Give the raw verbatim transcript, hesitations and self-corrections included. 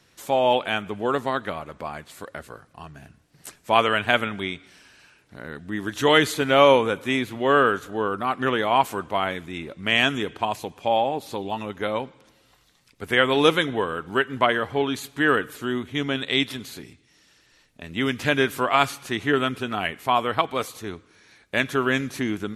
fall, and the word of our God abides forever. Amen. Father in heaven, we uh, we rejoice to know that these words were not merely offered by the man, the Apostle Paul, so long ago, but they are the living word written by your Holy Spirit through human agency. And you intended for us to hear them tonight. Father, help us to enter into the